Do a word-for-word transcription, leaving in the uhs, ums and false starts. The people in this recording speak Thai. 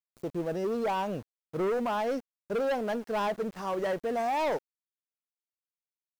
สุพิมพ์วันนี้หรือยังรู้ไหมเรื่องนั้นกลายเป็นข่าวใหญ่ไปแล้ว